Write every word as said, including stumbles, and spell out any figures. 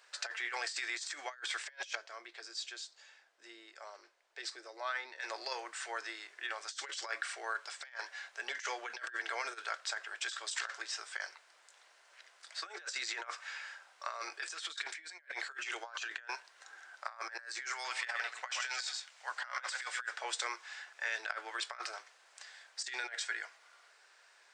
detector, you'd only see these two wires for fan shutdown because it's just the um, basically the line and the load for the, you know, the switch leg for the fan. The neutral would never even go into the duct detector. It just goes directly to the fan. So I think that's easy enough. Um, if this was confusing, I'd encourage you to watch it again. Um, and as usual, if you have any questions or comments, feel free to post them and I will respond to them. See you in the next video.